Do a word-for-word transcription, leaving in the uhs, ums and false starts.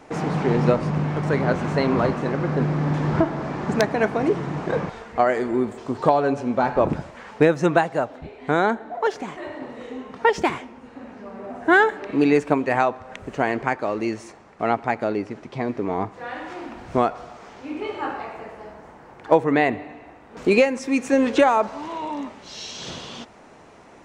Christmas tree and stuff. Looks like it has the same lights and everything. Isn't that kind of funny? Alright, we've, we've called in some backup. We have some backup. Huh? What's that? What's that? Huh? Amelia's come to help to try and pack all these. Or not pack all these, you have to count them all. What? You did have excess. Oh, for men. You getting sweets in the job?